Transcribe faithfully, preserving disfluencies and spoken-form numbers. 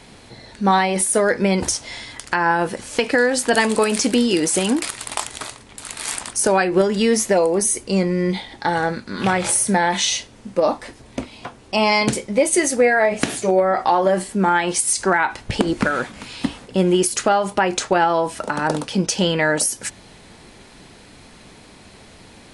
my assortment of thickers that I'm going to be using. So I will use those in um, my Smash book. And this is where I store all of my scrap paper in these twelve by twelve um, containers.